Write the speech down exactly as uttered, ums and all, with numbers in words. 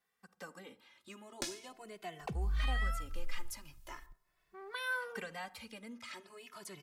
악덕을 유모로 올려보내달라고 할아버지에게 간청했다. 그러나 퇴계는 단호히 거절했다.